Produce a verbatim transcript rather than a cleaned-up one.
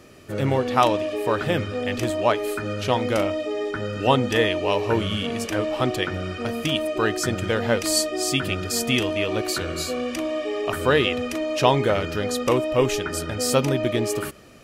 immortality for him and his wife, Chang'e. One day, while Hou Yi is out hunting, a thief breaks into their house, seeking to steal the elixirs. Afraid, Chang'e drinks both potions and suddenly begins to